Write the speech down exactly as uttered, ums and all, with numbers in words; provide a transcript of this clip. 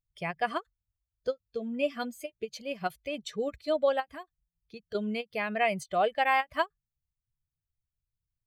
क्या कहा? तो तुमने हमसे पिछले हफ्ते झूठ क्यों बोला था कि तुमने कैमरा इंस्टॉल कराया था?